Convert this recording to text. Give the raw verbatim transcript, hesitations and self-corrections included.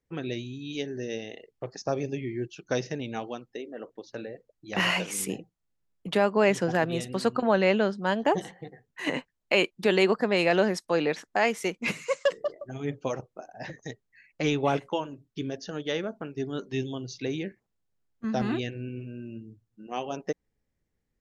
me leí el de, porque estaba viendo Jujutsu Kaisen y no aguanté y me lo puse a leer y ya lo Ay, terminé. sí, yo hago Y eso, o sea, mi esposo también, como lee los mangas, eh, yo le digo que me diga los spoilers. Ay, sí. eh, no me importa. E igual con Kimetsu no Yaiba, con Demon, Demon Slayer, Ujú. también no aguanté.